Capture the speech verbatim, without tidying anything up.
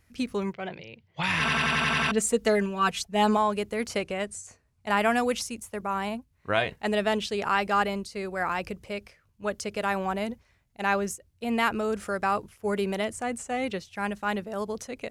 people in front of me. Wow. I just sit there and watch them all get their tickets, and I don't know which seats they're buying. Right. And then eventually I got into where I could pick what ticket I wanted, and I was in that mode for about forty minutes, I'd say, just trying to find available tickets.